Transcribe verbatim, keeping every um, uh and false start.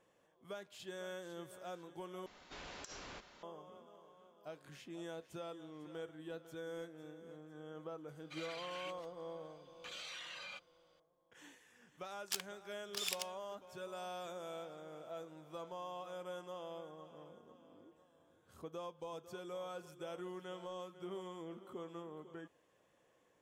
واكشف عن قلوب أغشية المرية والحجاب وأزهق الباطل عن ضمائرنا. خدا باطل از درون ما دور کنو.